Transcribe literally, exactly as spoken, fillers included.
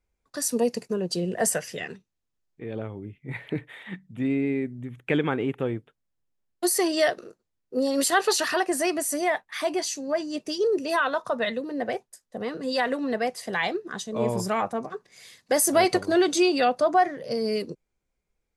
قسم باي تكنولوجي للأسف يعني. يا لهوي. دي دي بتتكلم عن ايه طيب؟ بص هي، يعني مش عارفة اشرحها لك ازاي، بس هي حاجة شويتين ليها علاقة بعلوم النبات. تمام، هي علوم نبات في العام عشان هي في اه. زراعة طبعا. بس اه باي طبعا. تكنولوجي يعتبر